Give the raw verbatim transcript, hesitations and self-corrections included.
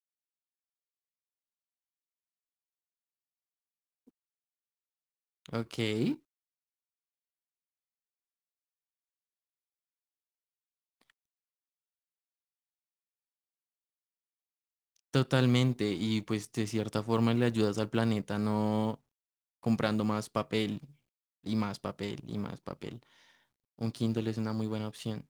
Okey. Totalmente. Y, pues, de cierta forma le ayudas al planeta no comprando más papel, y más papel, y más papel. Un Kindle es una muy buena opción.